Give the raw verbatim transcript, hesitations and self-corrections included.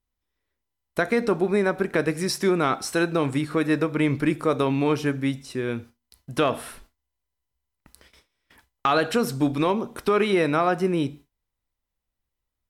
Takéto bubny napríklad existujú na Strednom východe. Dobrým príkladom môže byť Dove. Ale čo s bubnom, ktorý je naladený